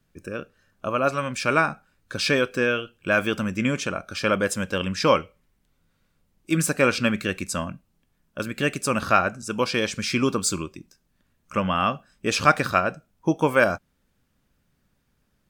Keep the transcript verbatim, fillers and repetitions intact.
יותר, אבל אז לממשלה קשה יותר להעביר את המדיניות שלה, קשה לה בעצם יותר למשול. אם נסתכל על שני מקרי קיצון, אז מקרה קיצון אחד זה בו שיש משילות אבסולוטית. כלומר, יש ח"כ אחד, הוא קובע.